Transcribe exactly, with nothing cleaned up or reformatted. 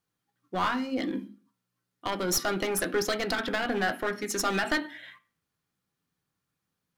why and all those fun things that Bruce Lincoln talked about in that fourth thesis on method.